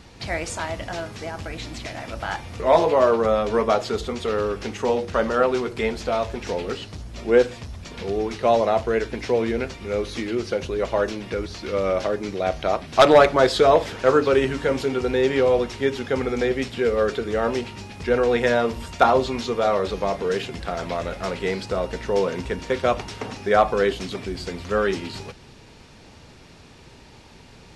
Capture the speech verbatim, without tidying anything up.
Terry's side of the operations here at iRobot. All of our uh, robot systems are controlled primarily with game-style controllers with what we call an operator control unit, an O C U, essentially a hardened, uh, hardened laptop. Unlike myself, everybody who comes into the Navy, all the kids who come into the Navy or to the Army, generally have thousands of hours of operation time on a, on a game-style controller and can pick up the operations of these things very easily.